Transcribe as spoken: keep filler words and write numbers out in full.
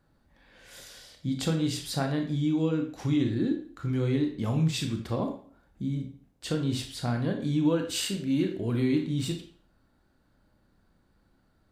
이천이십사년 이월 구일 금요일 영 시부터 이천이십사년 이월 십이일 월요일 이십